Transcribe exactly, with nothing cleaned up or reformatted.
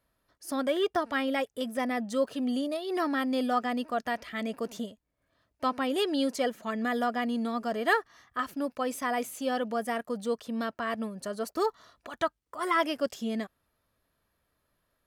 सधैँ तपाईँलाई एकजना जोखिम लिनै नमान्ने लगानीकर्ता ठानेको थिएँ। तपाईँले म्युचुअल फन्डमा लगानी नगरेर आफ्नो पैसालाई सेयर बजारको जोखिममा पार्नुहुन्छ जस्तो पटक्क लागेको थिएन।